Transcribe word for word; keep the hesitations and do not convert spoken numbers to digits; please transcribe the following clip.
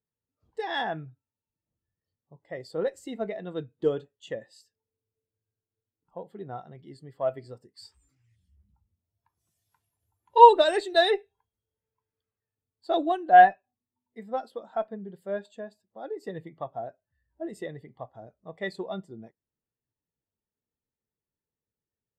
Damn. Okay, so let's see if I get another dud chest. Hopefully not, and it gives me five exotics. Oh, got a legendary! So I wonder if that's what happened with the first chest. But I didn't see anything pop out. I didn't see anything pop out. Okay, so on to the next.